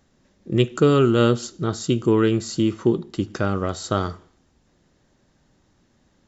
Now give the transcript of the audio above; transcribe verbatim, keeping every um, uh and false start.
Nicole loves Nasi Goreng Seafood Tiga Rasa